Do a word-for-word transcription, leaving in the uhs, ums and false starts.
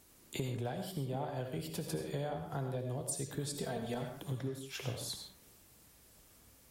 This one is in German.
Im gleichen Jahr errichtete er an der Nordseeküste ein Jagd- und Lustschloss.